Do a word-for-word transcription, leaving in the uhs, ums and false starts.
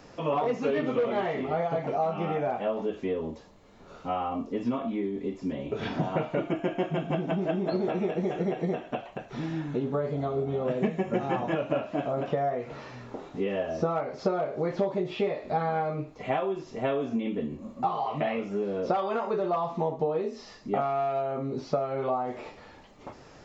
It's a difficult name. I, I, I'll give you that. Uh, Elderfield. Um, it's not you, it's me. Uh, Are you breaking up with me already? Wow. Okay. Yeah. So, so we're talking shit. Um, how was how was Nimbin? Oh, mate. The... So I went up with the Laugh Mob boys. Yep. Um, so like.